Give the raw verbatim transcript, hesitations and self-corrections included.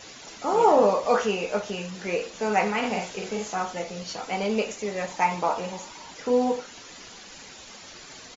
Oh, okay, okay, great. So like mine has it says South Latin shop, and then next to the signboard it has two